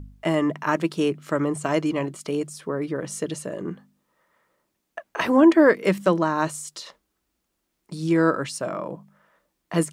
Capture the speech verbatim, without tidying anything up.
and advocate from inside the United States where you're a citizen. I wonder if the last year or so has